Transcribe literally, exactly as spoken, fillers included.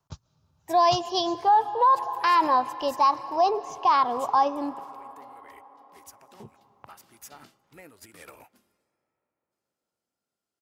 Roedd hi'n gyfnod anodd gyda'r gwynt garw oedd yn... Menos dinero.